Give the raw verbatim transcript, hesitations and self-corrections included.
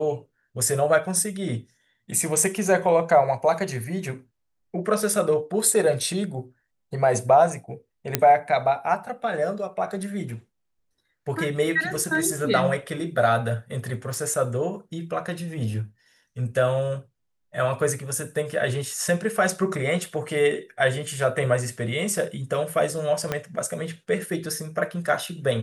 você não vai conseguir. E se você quiser colocar uma placa de vídeo, o processador, por ser antigo e mais básico, ele vai acabar atrapalhando a placa de vídeo. Porque meio que você precisa dar uma Interessante. equilibrada entre processador e placa de vídeo. Então, é uma coisa que você tem que. A gente sempre faz para o cliente, porque a gente já tem mais experiência, então faz um orçamento basicamente perfeito, assim, para que encaixe bem.